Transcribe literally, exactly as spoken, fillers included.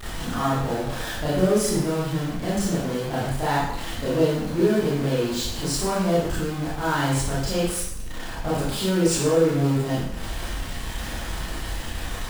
Audible, but those who know him intimately have the fact that when really enraged, his forehead between the eyes partakes of a curious rotary movement